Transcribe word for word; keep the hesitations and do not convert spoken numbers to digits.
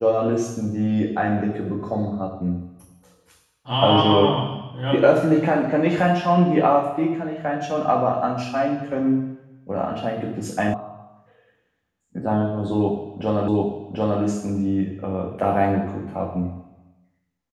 Journalisten, die Einblicke bekommen hatten. Also Ah, die ja. Öffentlichkeit kann nicht reinschauen, die AfD kann nicht reinschauen, aber anscheinend können oder anscheinend gibt es ein sagen wir mal so, Journal so Journalisten, die, äh, da reingeguckt haben.